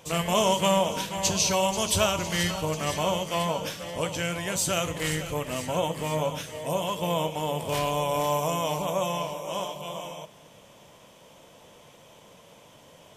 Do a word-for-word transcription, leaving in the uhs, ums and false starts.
کنم آقا چشامو تر میکنم آقا با گریه سر میکنم آقا آقا آقا